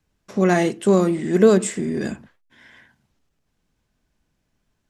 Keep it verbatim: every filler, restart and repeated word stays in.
出来做娱乐区域。